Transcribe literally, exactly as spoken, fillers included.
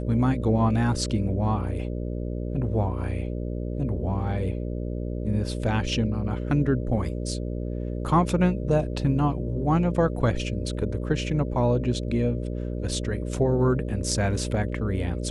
we might go on asking why, and why, and why, in this fashion on a hundred points, confident that to not one of our questions could the Christian apologist give a straightforward and satisfactory answer.